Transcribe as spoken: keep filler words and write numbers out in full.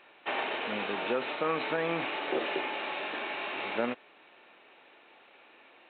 Need to adjust something.